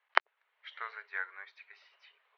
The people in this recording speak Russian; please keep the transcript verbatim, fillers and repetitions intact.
Что за диагностика сети?